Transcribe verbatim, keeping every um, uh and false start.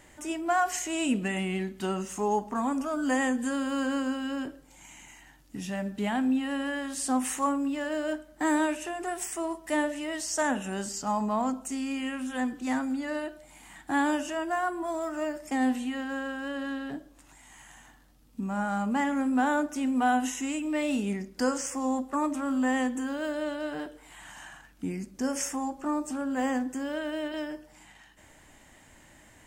Dis ma fille, ben il te faut prendre les deux. J'aime bien mieux, cent fois mieux, un jeu de fou qu'un vieux sage sans mentir. J'aime bien mieux un jeune amour qu'un vieux. Ma mère m'a dit, ma fille, mais il te faut prendre les deux. Il te faut prendre les deux.